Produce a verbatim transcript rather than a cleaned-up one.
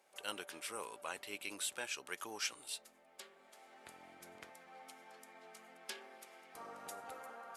under control by taking special precautions.